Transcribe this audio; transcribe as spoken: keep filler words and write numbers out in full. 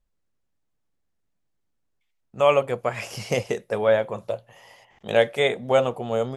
No, lo que pasa es que te voy a contar. Mira que, bueno, como yo